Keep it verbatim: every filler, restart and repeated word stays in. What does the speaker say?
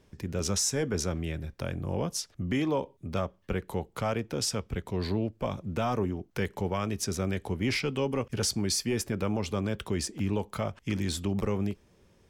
da za sebe zamijene taj novac, bilo da preko Caritasa, preko župa daruju te kovanice za neko više dobro, jer smo i svjesni da možda netko iz Iloka ili iz Dubrovnika